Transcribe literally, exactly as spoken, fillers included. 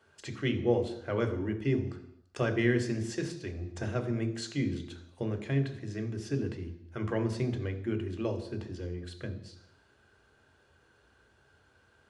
The decree was, however, repealed, Tiberius insisting to have him excused on account of his imbecility and promising to make good his loss at his own expense.